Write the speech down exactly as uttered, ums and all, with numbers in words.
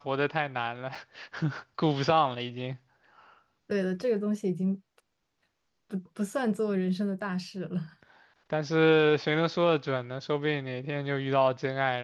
活得太难了，顾不上了已经。对的，这个东西已经不不算作为人生的大事了。但是谁能说得准呢？说不定哪天就遇到真爱